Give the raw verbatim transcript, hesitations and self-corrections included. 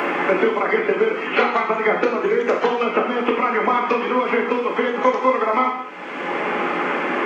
Desceu para receber, já passa de gatão na direita, bom lançamento para Nilmar, dominou, ajeitou no peito, colocou no gramado.